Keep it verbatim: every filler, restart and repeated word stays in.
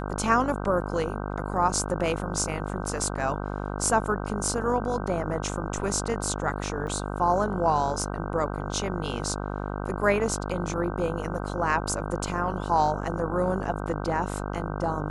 The town of Berkeley, across the bay from San Francisco, suffered considerable damage from twisted structures, fallen walls, and broken chimneys, the greatest injury being in the collapse of the town hall and the ruin of the deaf and dumb.